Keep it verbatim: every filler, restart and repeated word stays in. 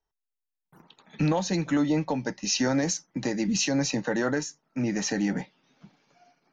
No se incluyen competiciones de divisiones inferiores ni de Serie B.